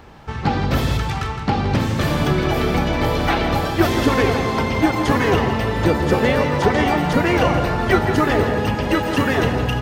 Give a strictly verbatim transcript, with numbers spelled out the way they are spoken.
육천일, 육천일, 육천일, 육천일, 육천일, 육천일, 육천일.